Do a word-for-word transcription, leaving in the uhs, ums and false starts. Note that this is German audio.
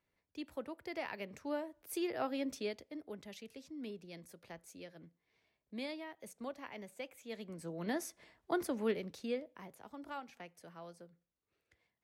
die Produkte der Agentur zielorientiert in unterschiedlichen Medien zu platzieren. Mirja ist Mutter eines sechsjährigen Sohnes und sowohl in Kiel als auch in Braunschweig zu Hause.